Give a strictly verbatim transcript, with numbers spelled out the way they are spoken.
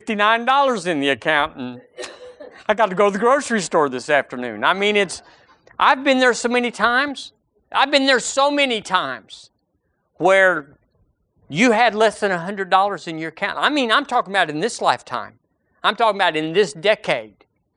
fifty-nine dollars in the account, and I got to go to the grocery store this afternoon. I mean, it's, I've been there so many times. I've been there so many times where you had less than one hundred dollars in your account. I mean, I'm talking about in this lifetime. I'm talking about in this decade.